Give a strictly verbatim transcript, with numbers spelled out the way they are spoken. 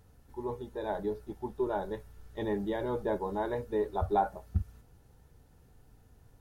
Artículos literarios y culturales en el diario Diagonales de La Plata.